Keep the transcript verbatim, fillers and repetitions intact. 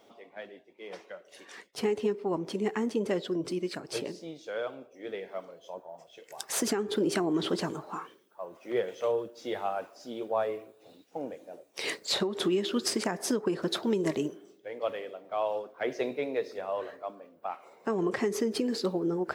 定喺你自己嘅腳前。親愛的天父，我們今天安靜在主你自己的腳前，思想主你向我哋所講嘅說話，思想主你向我們所講的話。求主耶穌賜下智慧同聰明嘅靈，求主耶穌賜下智慧和聰明的靈，俾我哋能夠睇聖經嘅時候能夠明白，讓我們看聖經的時候能夠